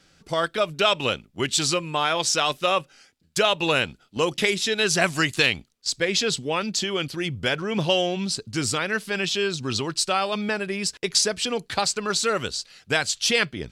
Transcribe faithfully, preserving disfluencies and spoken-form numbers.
Park of Dublin, which is a mile south of Dublin. Location is everything. Spacious one, two, and three bedroom homes, designer finishes, resort-style amenities, exceptional customer service. That's Champion